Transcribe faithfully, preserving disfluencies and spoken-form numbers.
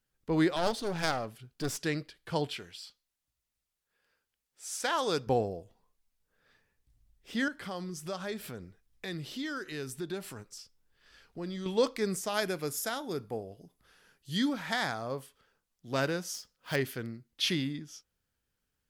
but we also have distinct cultures. Salad bowl. Here comes the hyphen, and here is the difference. When you look inside of a salad bowl, you have lettuce hyphen cheese,